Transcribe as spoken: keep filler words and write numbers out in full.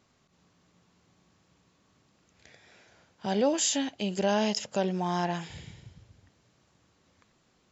алеша играет в кальмара